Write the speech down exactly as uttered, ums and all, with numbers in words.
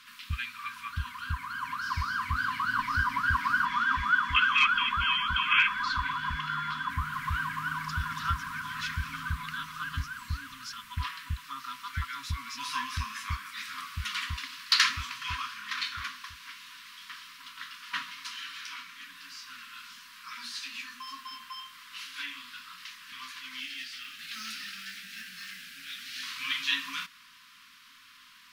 Gentlemen.